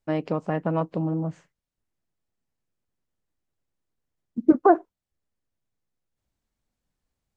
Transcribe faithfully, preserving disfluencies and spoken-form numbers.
影響を与えたなと思います。